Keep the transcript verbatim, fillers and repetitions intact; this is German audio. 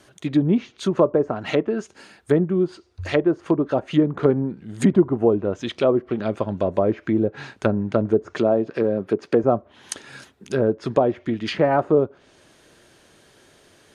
die du nicht zu verbessern hättest, wenn du es hättest fotografieren können, wie du gewollt hast. Ich glaube, ich bringe einfach ein paar Beispiele, dann, dann wird es gleich äh, wird's besser. Äh, zum Beispiel die Schärfe.